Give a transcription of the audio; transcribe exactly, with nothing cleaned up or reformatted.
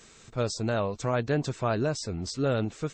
personnel to identify lessons learned for